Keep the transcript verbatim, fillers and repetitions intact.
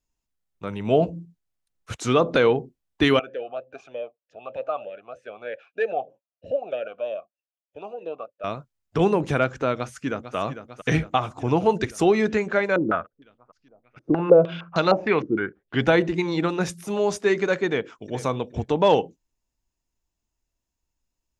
何も普通だったよって言われて終わってしまう。そんなパターンもありますよね。でも本があれば、この本どうだった？どのキャラクターが好きだった？え、あ、この本ってそういう展開なんだ。そんな話をする。具体的にいろんな質問をしていくだけで、お子さんの言葉を